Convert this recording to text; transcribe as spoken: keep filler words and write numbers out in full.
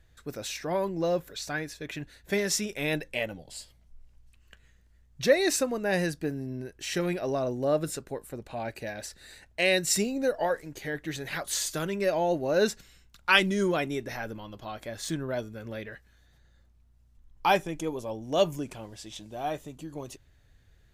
with a strong love for science fiction, fantasy, and animals. Jay is someone that has been showing a lot of love and support for the podcast, and seeing their art and characters and how stunning it all was, I knew I needed to have them on the podcast sooner rather than later. I think it was a lovely conversation that I think you're going to